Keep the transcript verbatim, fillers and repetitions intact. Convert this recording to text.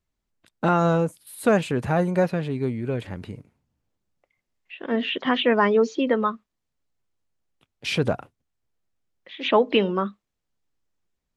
呃，算是它应该算是一个娱乐产品。是是，它是玩游戏的吗？是的。是手柄吗？